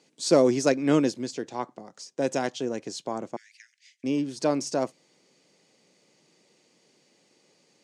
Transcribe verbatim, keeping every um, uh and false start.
So he's like known as Mister Talkbox. That's actually like his Spotify account. And he's done stuff